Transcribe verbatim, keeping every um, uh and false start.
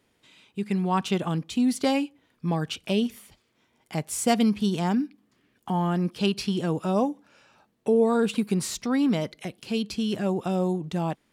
You can watch it on Tuesday, March eighth at seven p.m. on K T O O, or you can stream it at K T O O dot